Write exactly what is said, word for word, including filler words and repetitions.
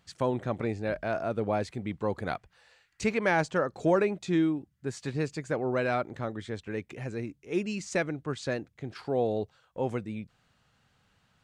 phone companies and otherwise can be broken up. Ticketmaster, according to the statistics that were read out in Congress yesterday, has a eighty-seven percent control over the